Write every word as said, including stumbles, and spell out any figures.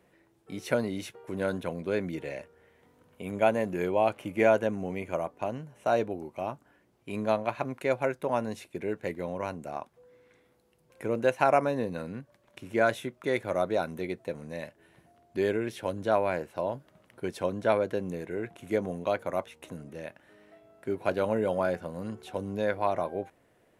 이천이십구 년 정도의 미래, 인간의 뇌와 기계화된 몸이 결합한 사이보그가 인간과 함께 활동하는 시기를 배경으로 한다. 그런데 사람의 뇌는 기계와 쉽게 결합이 안 되기 때문에 뇌를 전자화해서 그 전자화된 뇌를 기계몸과 결합시키는데 그 과정을 영화에서는 전뇌화라고